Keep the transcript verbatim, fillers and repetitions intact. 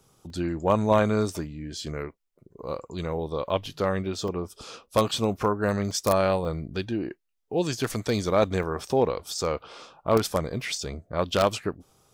do one-liners. They use, you know, uh, you know, all the object-oriented sort of functional programming style, and they do all these different things that I'd never have thought of. So I always find it interesting. Our JavaScript